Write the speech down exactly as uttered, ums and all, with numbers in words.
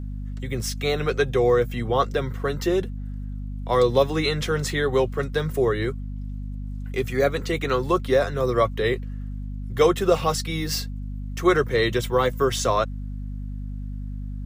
You can scan them at the door. If you want them printed, our lovely interns here will print them for you. If you haven't taken a look yet, another update, go to the Huskies Twitter page. That's where I first saw it.